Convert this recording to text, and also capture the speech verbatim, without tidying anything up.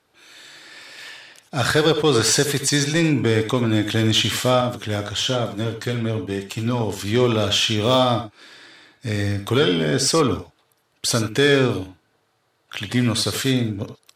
החבר'ה פה זה ספי ציזלינג בכל מיני כלי נשיפה וכלי הקשה, אבנר קלמר בכינור, ויולה, שירה, כולל סולו, פסנתר, קלידים נוספים,